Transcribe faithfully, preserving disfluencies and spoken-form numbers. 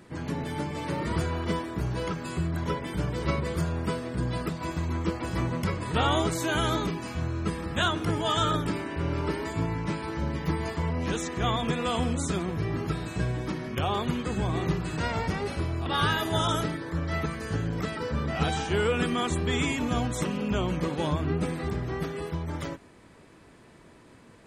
Lonesome number one, just call me lonesome number one. Am I one? I surely must be lonesome number one.